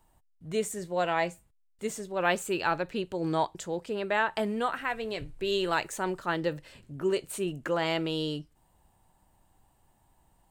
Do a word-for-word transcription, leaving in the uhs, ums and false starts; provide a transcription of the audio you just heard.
this is what I this is what I see other people not talking about, and not having it be like some kind of glitzy, glammy